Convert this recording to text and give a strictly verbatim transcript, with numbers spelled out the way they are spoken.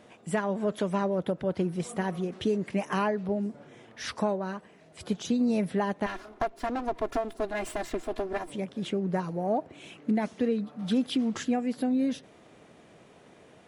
Zaowocowało to po tej wystawie. Piękny album, szkoła w Tyczynie w latach, od samego początku najstarszej fotografii, jakiej się udało, na której dzieci, uczniowie są już